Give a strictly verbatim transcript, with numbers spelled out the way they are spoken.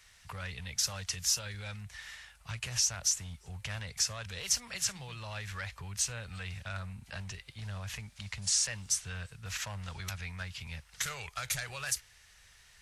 great and excited. So um, I guess that's the organic side of it. It's a, it's a more live record, certainly, um, and it, you know, I think you can sense the the fun that we were having making it. Cool. Okay, well, let's